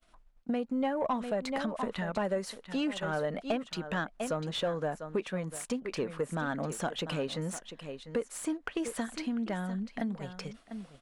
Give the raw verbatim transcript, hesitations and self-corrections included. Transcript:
made no offer to comfort her by those futile and empty pats on the shoulder which were instinctive with man on such occasions, but simply sat him down and waited.